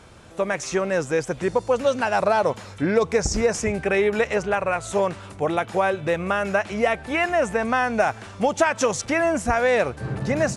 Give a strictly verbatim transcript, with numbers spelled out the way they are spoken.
tome acciones de este tipo, pues no es nada raro. Lo que sí es increíble es la razón por la cual demanda y a quiénes demanda. Muchachos, ¿quieren saber quiénes